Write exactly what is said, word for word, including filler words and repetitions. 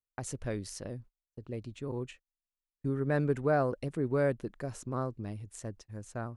"I suppose so," said Lady George, who remembered well every word that Gus Mildmay had said to herself.